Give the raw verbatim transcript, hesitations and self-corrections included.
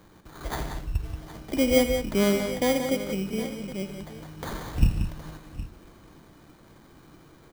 Привет, Джой, сколько тебе лет?